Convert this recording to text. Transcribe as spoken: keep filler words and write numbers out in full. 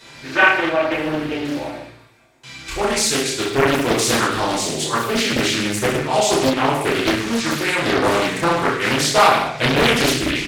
Exactly what they were made for. twenty-six to thirty foot center consoles are fishing machines that can also be outfitted to cruise your family around in comfort and in style, and may just be